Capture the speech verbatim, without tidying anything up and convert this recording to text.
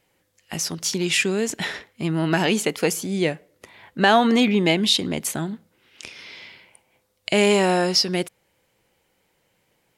a senti les choses. Et mon mari, cette fois-ci, euh, m'a emmené lui-même chez le médecin. Et euh, ce médecin